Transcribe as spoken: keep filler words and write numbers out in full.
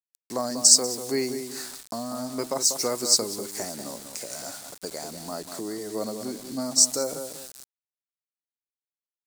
line, so we, I'm a bus driver, so I cannot care. I began my career on a Route Master.